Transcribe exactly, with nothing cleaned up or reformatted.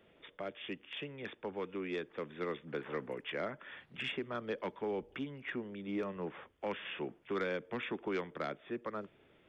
patrzeć, czy nie spowoduje to wzrost bezrobocia. Dzisiaj mamy około pięciu milionów osób, które poszukują pracy, ponad